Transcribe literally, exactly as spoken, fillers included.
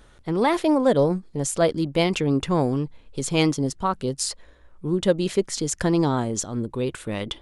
And laughing a little, in a slightly bantering tone, his hands in his pockets, Rouletabille fixed his cunning eyes on the great Fred.